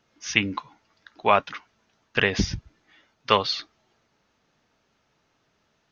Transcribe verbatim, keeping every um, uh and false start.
cinco, cuatro, tres, dos